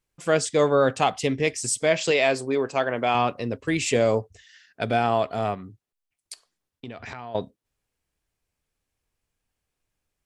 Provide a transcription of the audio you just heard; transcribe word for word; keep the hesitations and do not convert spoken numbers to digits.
for us to go over our top ten picks, especially as we were talking about in the pre-show about, um, you know, how